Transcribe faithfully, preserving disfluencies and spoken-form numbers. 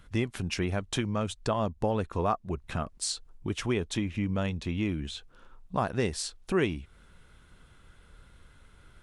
The infantry have two most diabolical upward cuts, which we are too humane to use. Like this. Three.